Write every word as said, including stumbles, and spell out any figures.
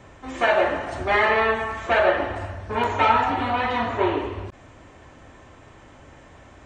seven, radar seven, respond to emergency.